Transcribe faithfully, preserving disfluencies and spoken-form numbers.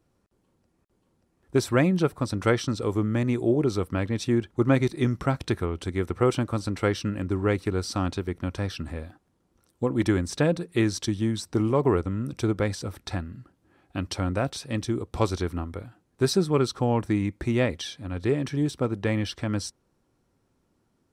This range of concentrations over many orders of magnitude would make it impractical to give the proton concentration in the regular scientific notation here. What we do instead is to use the logarithm to the base of ten and turn that into a positive number. This is what is called the pH, an idea introduced by the Danish chemist